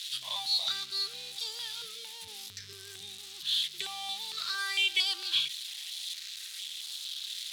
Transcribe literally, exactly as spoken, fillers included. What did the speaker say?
ôm ấp theo mơ thương đó ai đem